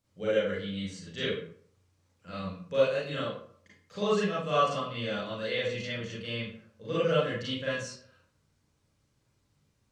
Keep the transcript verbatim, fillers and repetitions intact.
whatever he needs to do. Um, but, you know, closing up thoughts on the uh, on the A F C Championship game, a little bit on their defense.